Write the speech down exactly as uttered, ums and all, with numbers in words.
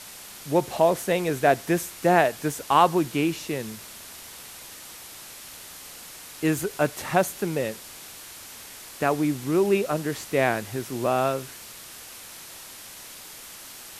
what Paul's saying is that this debt, this obligation is a testament that we really understand his love